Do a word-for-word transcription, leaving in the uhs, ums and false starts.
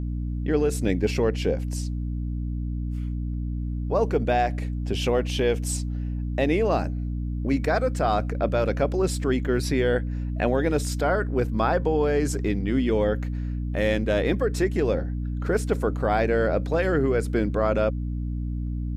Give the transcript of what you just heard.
You're listening to Short Shifts. Welcome back to Short Shifts. And Elon, we got to talk about a couple of streakers here, and we're going to start with my boys in New York, and uh, in particular, Christopher Kreider, a player who has been brought up